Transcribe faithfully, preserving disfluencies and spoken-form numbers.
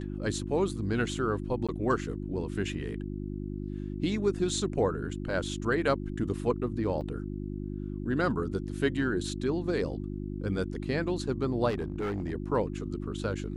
I suppose the minister of public worship will officiate. He with his supporters pass straight up to the foot of the altar. Remember that the figure is still veiled and that the candles have been lighted during the approach of the procession.